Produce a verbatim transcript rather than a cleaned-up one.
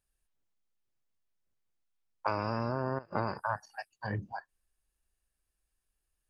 อ่าอ่าอ่าใช่ใช่ใช่